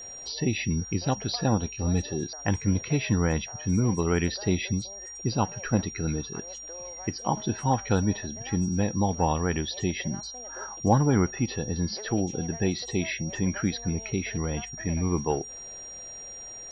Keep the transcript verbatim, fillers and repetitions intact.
station is up to seventy kilometers, and communication range between mobile radio stations is up to twenty kilometers. It's up to five kilometers between mobile radio stations. One-way repeater is installed at the base station to increase communication range between movable